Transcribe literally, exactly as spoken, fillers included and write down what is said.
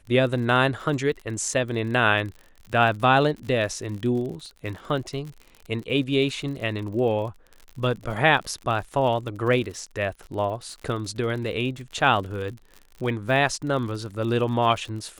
The other nine hundred seventy-nine died violent deaths in duels, in hunting, in aviation, and in war, but perhaps by far the greatest death loss comes during the age of childhood, when vast numbers of the little Martians